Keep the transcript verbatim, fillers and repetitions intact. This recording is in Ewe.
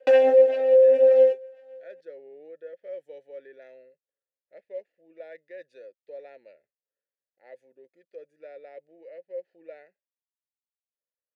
Edze wowo ɖe eƒe vɔvɔli la ŋu. Eƒe ƒu la ge dze tɔ la me. Avuɖokuitɔdila la bu eƒe ƒu la.